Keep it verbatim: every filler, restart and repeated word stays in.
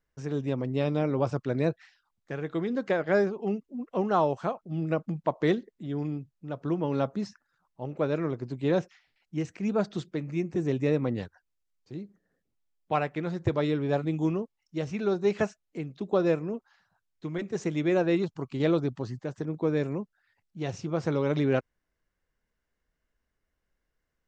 hacer el día de mañana, lo vas a planear. Te recomiendo que hagas un, un- una hoja, una- un papel y un- una pluma, un lápiz o un cuaderno, lo que tú quieras, y escribas tus pendientes del día de mañana, ¿sí? Para que no se te vaya a olvidar ninguno, y así los dejas en tu cuaderno, tu mente se libera de ellos porque ya los depositaste en un cuaderno, y así vas a lograr liberar.